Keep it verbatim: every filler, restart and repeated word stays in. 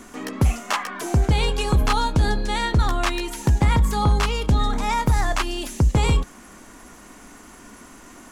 Thank you for the memories. That's all we gon' ever be. Thank